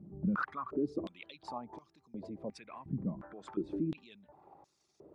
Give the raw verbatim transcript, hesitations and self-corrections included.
Klagtes aan die Uitsaai Klagtekommissie van Suid-Afrika, posbus vier een